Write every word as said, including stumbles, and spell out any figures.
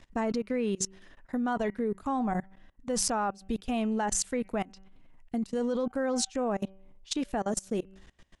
By degrees, her mother grew calmer, the sobs became less frequent, and to the little girl's joy, she fell asleep.